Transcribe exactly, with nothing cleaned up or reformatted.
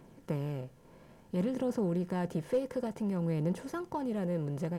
네. 예를 들어서 우리가 딥페이크 같은 경우에는 초상권이라는 문제가